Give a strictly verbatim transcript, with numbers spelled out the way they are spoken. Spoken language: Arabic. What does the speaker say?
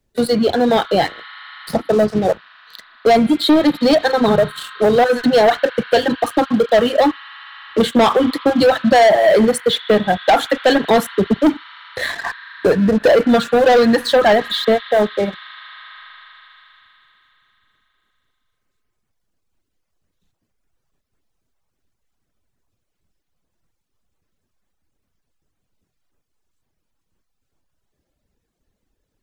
الجزء دي أنا ما يعني استغفر الله العظيم يا رب. يعني دي اتشهرت ليه أنا ما أعرفش، والله العظيم هي واحدة بتتكلم أصلًا بطريقة مش معقول تكون دي واحدة الناس تشهرها، ما بتعرفش تتكلم أصلًا دي بقت مشهورة والناس تشاور عليها في الشارع وكده.